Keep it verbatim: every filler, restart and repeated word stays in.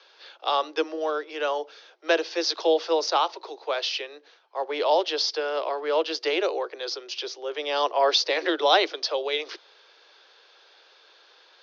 Um, the more, you know, metaphysical, philosophical question, are we all just uh, are we all just data organisms just living out our standard life until waiting for